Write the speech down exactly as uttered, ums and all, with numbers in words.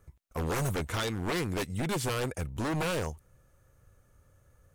A one-of-a-kind ring that you designed at Blue Nile.